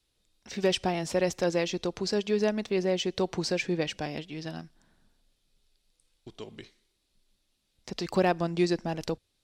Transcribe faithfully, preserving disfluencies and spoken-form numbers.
füves pályán szerezte az első top húszas győzelmét, vagy az első top húszas füves pályás győzelem? Utóbbi. Tehát, hogy korábban győzött már a top